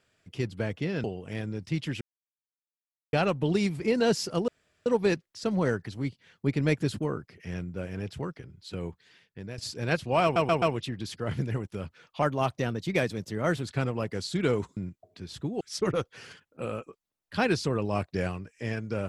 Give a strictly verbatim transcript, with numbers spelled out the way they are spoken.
kids back in, and the teachers got to believe in us a little, little bit somewhere, because we we can make this work, and uh, and it's working. So, and that's and that's wild, wild what you're describing there with the hard lockdown that you guys went through. Ours was kind of like a pseudo to school sort of uh, kind of sort of lockdown, and uh,